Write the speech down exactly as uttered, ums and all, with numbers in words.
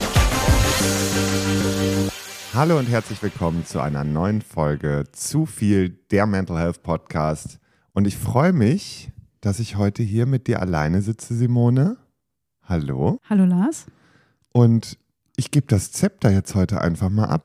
Hallo und herzlich willkommen zu einer neuen Folge Zu viel, der Mental Health Podcast. Und ich freue mich, dass ich heute hier mit dir alleine sitze, Simone. Hallo. Hallo, Lars. Und ich gebe das Zepter jetzt heute einfach mal ab.